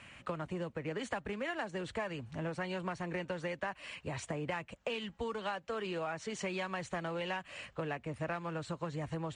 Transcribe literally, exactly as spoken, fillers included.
Conocido periodista, primero las de Euskadi, en los años más sangrientos de ETA y hasta Irak. El Purgatorio, así se llama esta novela con la que cerramos los ojos y hacemos